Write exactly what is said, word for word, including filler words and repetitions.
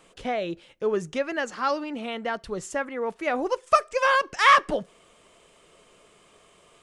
K. It was given as Halloween handout to a seven-year-old female. Who the fuck gave out an apple?